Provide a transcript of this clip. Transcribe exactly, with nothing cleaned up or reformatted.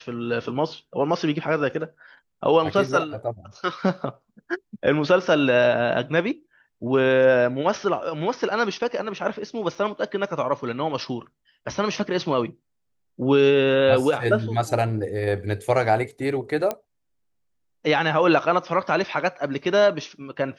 في ال- في المصري، هو المصري بيجيب حاجات زي كده؟ هو اكيد لا المسلسل طبعا. المسلسل آه، اجنبي، وممثل ممثل انا مش فاكر، انا مش عارف اسمه، بس انا متاكد انك هتعرفه لان هو مشهور، بس انا مش فاكر اسمه قوي. و... ممثل واحداثه، مثلا آه، بنتفرج عليه كتير وكده. يعني هقول لك انا اتفرجت عليه في حاجات قبل كده، مش كان